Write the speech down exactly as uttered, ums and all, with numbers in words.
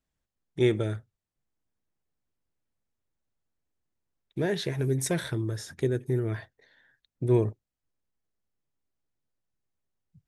ايه بقى؟ ماشي، احنا بنسخن بس كده، اتنين واحد. دور.